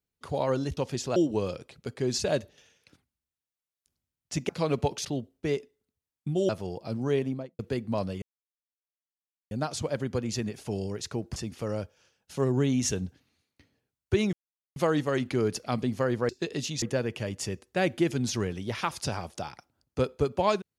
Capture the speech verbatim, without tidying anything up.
require a lit office level work, because said to get kind of Boxtel bit more level and really make the big money, and that's what everybody's in it for. It's called putting for a for a reason. Being very, very good and being very, very, as you say, dedicated, they're givens really. You have to have that. But but by the